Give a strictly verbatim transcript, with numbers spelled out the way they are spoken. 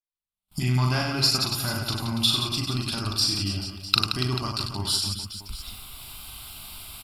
Il modello è stato offerto con un solo tipo di carrozzeria, torpedo quattro posti.